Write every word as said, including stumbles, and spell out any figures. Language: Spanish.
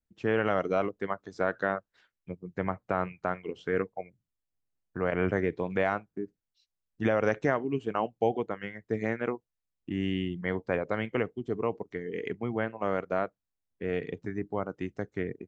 Chévere, la verdad, los temas que saca no son temas tan, tan groseros como lo era el reggaetón de antes. Y la verdad es que ha evolucionado un poco también este género y me gustaría también que lo escuche, bro, porque es muy bueno, la verdad, eh, este tipo de artistas que